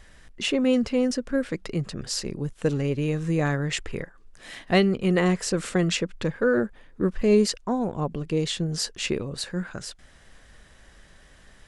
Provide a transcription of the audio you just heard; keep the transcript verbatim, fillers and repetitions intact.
She maintains a perfect intimacy with the lady of the Irish peer, and in acts of friendship to her repays all obligations she owes her husband.